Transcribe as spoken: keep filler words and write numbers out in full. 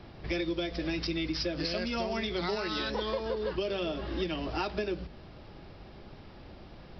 I got to go back to nineteen eighty-seven. Yeah, some of y'all weren't even born yet. But, uh, you know, I've been a